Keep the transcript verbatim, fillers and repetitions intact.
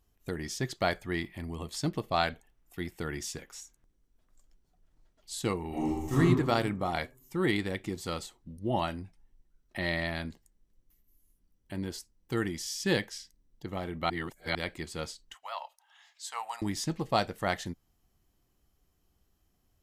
thirty-six by three, and we'll have simplified three thirty-sixths. So three divided by three, that gives us one, and, and this thirty-six divided by three, that gives us twelve. So when we simplify the fraction